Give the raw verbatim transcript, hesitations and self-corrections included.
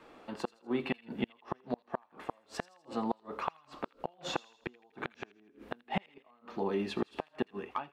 and so we can, you know, create more profit for ourselves and lower costs, but also be able to contribute and pay our employees respectively. I